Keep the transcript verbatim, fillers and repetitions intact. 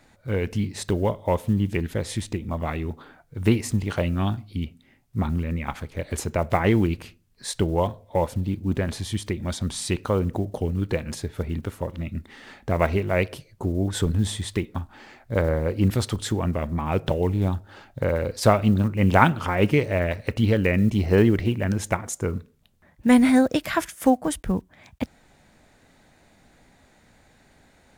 De store offentlige velfærdssystemer var jo væsentligt ringere i mange lande i Afrika. Altså der var jo ikke store offentlige uddannelsessystemer, som sikrede en god grunduddannelse for hele befolkningen. Der var heller ikke gode sundhedssystemer. Uh, infrastrukturen var meget dårligere. Uh, så en, en lang række af, af de her lande, de havde jo et helt andet startsted. Man havde ikke haft fokus på, at